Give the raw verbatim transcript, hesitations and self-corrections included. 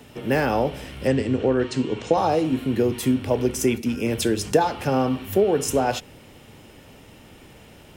now, and in order to apply, you can go to public safety answers dot com forward slash